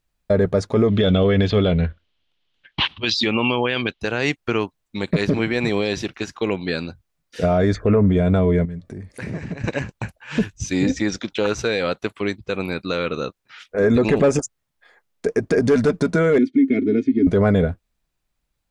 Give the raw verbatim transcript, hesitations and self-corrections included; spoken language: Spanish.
¿La arepa es colombiana o venezolana? Pues yo no me voy a meter ahí, pero me caes muy bien y voy a decir que es colombiana. Ay, es colombiana, obviamente. Sí, sí, he escuchado ese debate por internet, la verdad. Te Eh, lo que tengo, pasa es, te, te- yo te, te- te voy a explicar de la siguiente manera.